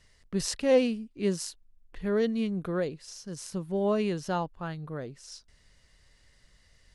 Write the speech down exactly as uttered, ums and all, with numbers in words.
Biscay is Pyrenean grace, as Savoy is Alpine grace.